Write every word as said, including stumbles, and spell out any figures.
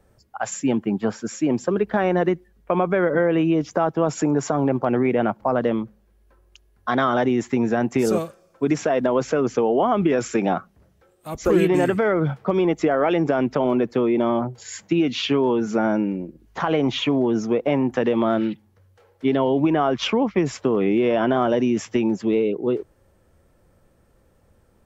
a same thing, just the same. Somebody kind of did from a very early age start to sing the song them on the radio and I follow them and all of these things until so, we decide ourselves so we want to be a singer. So even in the very community of Rollington town, they do, you know, stage shows and talent shows, we enter them and, you know, win all trophies too, yeah, and all of these things we we